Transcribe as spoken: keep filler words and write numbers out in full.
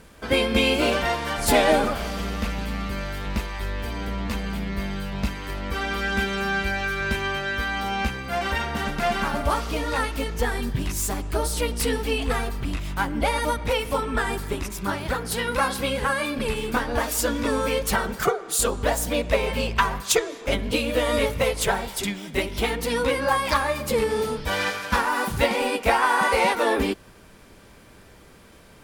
Me too. I walk in like a dime piece, I go straight to V I P. I never pay for my things, my entourage behind me. My life's a movie, Tom Cruise, so bless me baby, I choose. And even if they try to, they can't do it like I do. I thank God every